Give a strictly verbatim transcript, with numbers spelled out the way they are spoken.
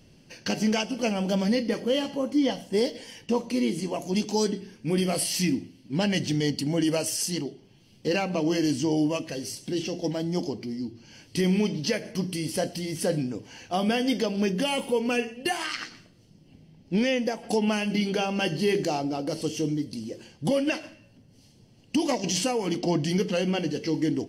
kati ngatuka ngamba nedda ku airport yaffe tokkirizibwa ku record muli basiru management muli basiru era baweereza obubaka special komanyoko to you temujja tutiisa tiisa nno amanyi gammwe gaakoma dda ngenda commandinga amagye gange aga social media gonna tuka ku kisaawo recording tulabe manager kyogenda